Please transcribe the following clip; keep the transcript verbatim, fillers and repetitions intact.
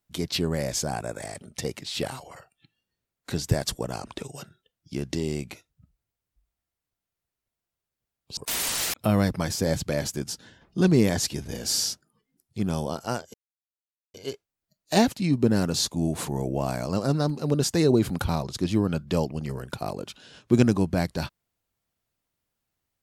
get your ass out of that and take a shower. Because that's what I'm doing. You dig? All right, my sass bastards. Let me ask you this. You know, I, I, it, after you've been out of school for a while, and I'm, I'm going to stay away from college because you're an adult when you were in college. We're going to go back to